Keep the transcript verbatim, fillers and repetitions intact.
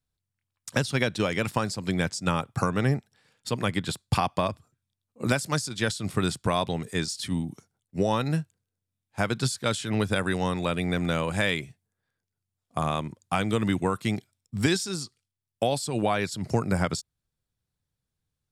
that's what I got to do. I got to find something that's not permanent, something I could just pop up. That's my suggestion for this problem is to, one, have a discussion with everyone, letting them know, hey, um, I'm going to be working. This is also why it's important to have a